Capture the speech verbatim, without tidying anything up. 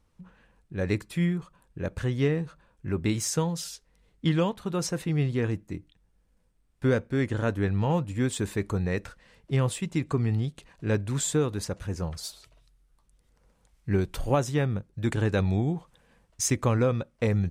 La lecture, la prière, l'obéissance, il entre dans sa familiarité. Peu à peu et graduellement, Dieu se fait connaître et ensuite il communique la douceur de sa présence. Le troisième degré d'amour, c'est quand l'homme aime